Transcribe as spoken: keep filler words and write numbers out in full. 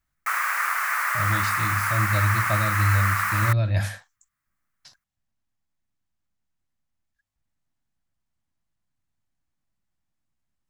Ama işte sen zerre kadar dinlenmiş diyorlar ya.